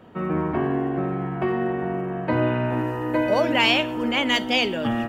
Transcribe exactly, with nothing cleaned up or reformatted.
Όλα έχουν ένα τέλος.